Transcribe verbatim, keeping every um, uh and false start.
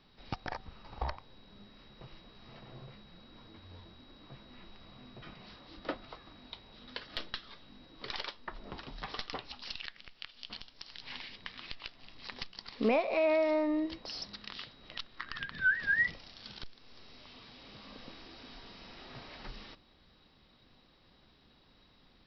Mittens.